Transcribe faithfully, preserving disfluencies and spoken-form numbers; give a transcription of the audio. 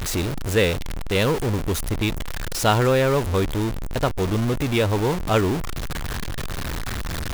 ছিল যে তেওঁৰ অনুপস্থিতিত শ্বাহৰয়াৰক হয়তো এটা পদোন্নতি দিয়া হ'ব আৰু